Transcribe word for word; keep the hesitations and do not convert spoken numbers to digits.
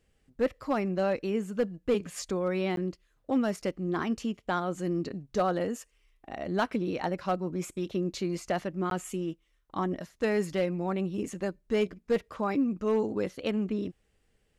Bitcoin, though, is the big story, and almost at ninety thousand dollars. Uh, luckily, Alec Hogg will be speaking to Stafford Marcy on a Thursday morning. He's the big Bitcoin bull within the